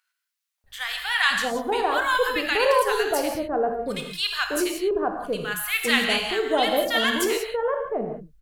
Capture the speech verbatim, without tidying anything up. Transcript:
Driver আজ খুব বেপরোয়াভাবে গাড়িটা চালাচ্ছে। উনি কি ভাবছেন? উনি বাসের জায়গায় অ্যাম্বুলেন্স চালাচ্ছেন?